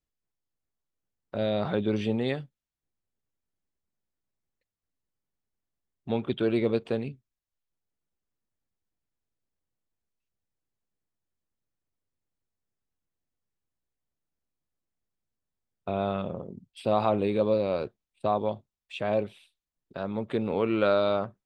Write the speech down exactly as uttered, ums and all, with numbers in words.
آه هيدروجينية. ممكن تقولي إجابات تاني؟ آه بصراحة الإجابة صعبة، مش عارف. يعني ممكن نقول